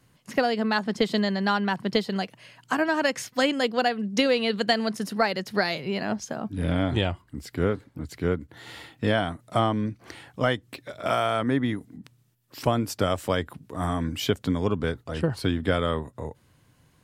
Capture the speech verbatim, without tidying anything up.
It's kind of like a mathematician and a non-mathematician. Like, I don't know how to explain like what I'm doing, but then once it's right, it's right, you know? So yeah, yeah, it's good. It's good. Yeah. Um, like uh, maybe fun stuff, like um, shifting a little bit. Like, sure. So you've got a, a